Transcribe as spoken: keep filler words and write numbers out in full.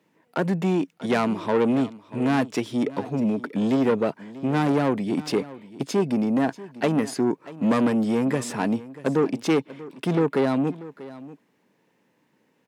ꯑꯗꯨꯗꯤ ꯌꯥꯝ ꯍꯥꯎꯔꯝꯅꯤ ꯉꯥ ꯆꯍꯤ ꯑꯍꯨꯝꯃꯨꯛ ꯂꯤꯔꯕ ꯉꯥ ꯌꯥꯎꯔꯤꯌꯦ ꯏꯆꯦ ꯏꯆꯦꯒꯤꯅꯤꯅ ꯑꯩꯅꯁꯨ ꯃꯃꯟ ꯌꯦꯡꯒ ꯁꯥꯅꯤ ꯑꯗꯣ ꯏꯆꯦ ꯀꯤꯂꯣ ꯀꯌꯥꯃꯨꯛ